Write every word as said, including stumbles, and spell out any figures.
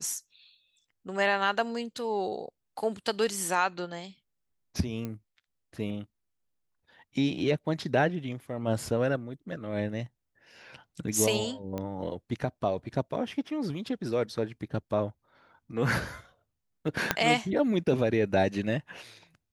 não era nada muito computadorizado, né? Sim, sim. E, e a quantidade de informação era muito menor, né? Sim, Igual o Pica-Pau. Pica-Pau acho que tinha uns vinte episódios só de Pica-Pau. Não, não é, tinha muita variedade, né?